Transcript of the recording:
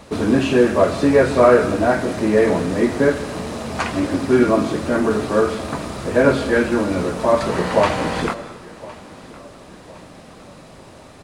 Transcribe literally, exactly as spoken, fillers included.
It was initiated by C S I of Monaca, P A on May fifth and completed on September the first, ahead of schedule and at a cost of approximately